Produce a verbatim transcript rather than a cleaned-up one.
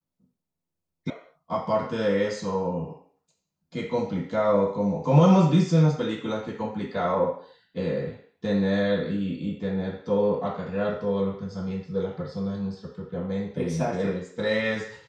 Aparte de eso, qué complicado, como, como hemos visto en las películas, qué complicado eh, tener y, y tener todo, acarrear todos los pensamientos de las personas en nuestra propia mente y el Exacto. estrés.